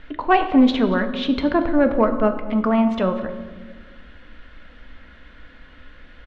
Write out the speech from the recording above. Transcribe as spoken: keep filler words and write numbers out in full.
She had quite finished her work. She took up her report book and glanced over.